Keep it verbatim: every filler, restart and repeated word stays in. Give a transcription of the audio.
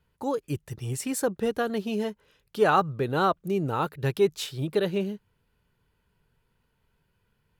को इतनी सी सभ्यता नहीं है कि आप बिना अपनी नाक ढके छींक रहे हैं।